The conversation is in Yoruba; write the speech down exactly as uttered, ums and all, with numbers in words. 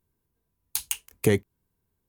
Kijk.